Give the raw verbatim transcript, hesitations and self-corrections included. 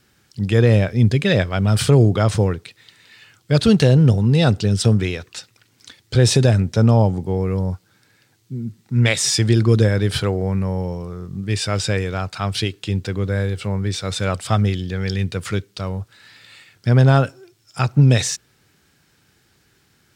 grä, inte gräva, men fråga folk. Och jag tror inte det är någon egentligen som vet. Presidenten avgår och Messi vill gå därifrån och vissa säger att han fick inte gå därifrån. Vissa säger att familjen vill inte flytta. Och, men jag menar att Messi